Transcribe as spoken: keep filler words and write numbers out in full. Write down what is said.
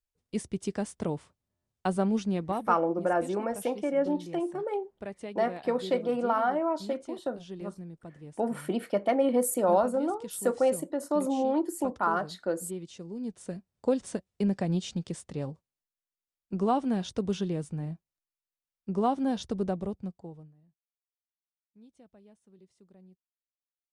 из пяти костров. Falam do Brasil, mas sem querer a gente tem também, né? Porque eu cheguei lá, eu achei, puxa, povo frio, fiquei até meio receosa. Nossa, eu conheci pessoas muito simpáticas. Кольца и наконечники стрел. Главное, чтобы железные. Главное, чтобы добротно кованые. Нити опоясывали всю границу.